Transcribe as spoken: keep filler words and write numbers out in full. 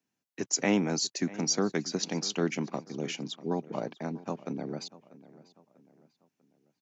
Its aim is to conserve existing sturgeon populations worldwide and help in their rescue.